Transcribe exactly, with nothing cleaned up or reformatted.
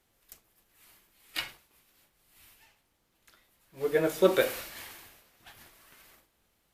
We're going to flip it.